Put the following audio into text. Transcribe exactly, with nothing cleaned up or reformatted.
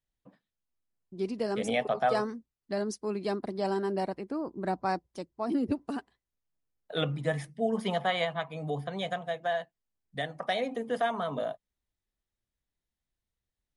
Jadi dalam Jadinya sepuluh total jam, dalam sepuluh jam perjalanan darat itu berapa checkpoint itu, Pak? lebih dari sepuluh seingat saya, saking bosannya kan kita. Dan pertanyaan itu, itu sama Mbak.